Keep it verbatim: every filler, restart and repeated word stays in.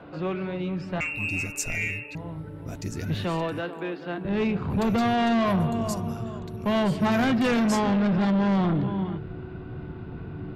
In dieser Zeit wart ihr sehr mächtig. Ey Khoda, با فرج امام زمان